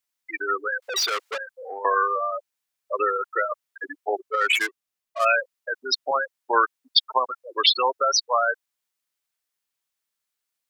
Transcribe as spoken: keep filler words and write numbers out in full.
either land this airplane or uh, other aircraft, maybe pull the parachute. Uh, at this point, we're confirming that we're still classified.